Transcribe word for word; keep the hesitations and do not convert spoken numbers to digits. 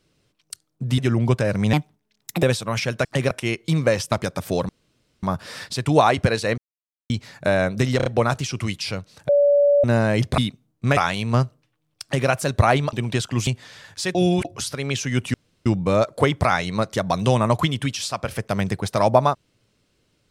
di lungo termine deve essere una scelta che investa a piattaforma. Ma se tu hai per esempio eh, degli abbonati su Twitch, eh, il Prime, e grazie al Prime contenuti esclusivi, se tu streami su YouTube, quei Prime ti abbandonano, quindi Twitch sa perfettamente questa roba, ma